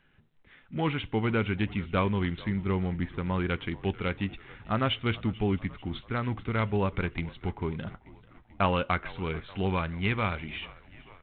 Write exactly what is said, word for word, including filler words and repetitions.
Môžeš povedať, že deti s Downovým syndrómom by sa mali radšej potratiť a naštveš tú politickú stranu, ktorá bola predtým spokojná. Ale ak svoje slová nevážiš,